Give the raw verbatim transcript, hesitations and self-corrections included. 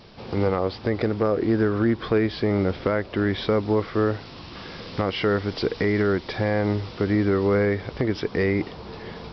And then I was thinking about either replacing the factory subwoofer. Not sure if it's an eight or a ten, but either way, I think it's an eight.